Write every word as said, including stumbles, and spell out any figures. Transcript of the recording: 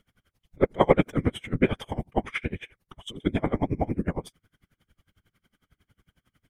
La parole est à Monsieur Bertrand Pancher, pour soutenir l'amendement numéro cinq.